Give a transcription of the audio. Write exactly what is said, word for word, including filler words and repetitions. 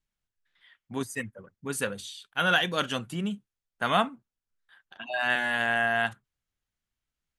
بص انت بقى، بص يا باشا، انا لعيب ارجنتيني. تمام. آه